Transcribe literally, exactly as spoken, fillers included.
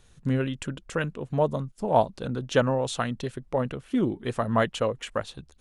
merely to the trend of modern thought and the general scientific point of view, if I might so express it.